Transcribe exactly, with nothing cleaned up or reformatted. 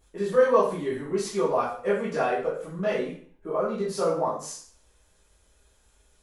It is very well for you who risk your life every day, but for me, who only did so once,